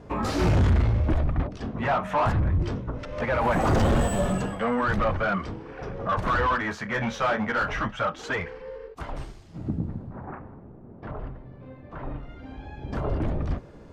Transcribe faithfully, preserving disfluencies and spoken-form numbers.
Yeah, I'm fine. They got away. Don't worry about them. Our priority is to get inside and get our troops out safe.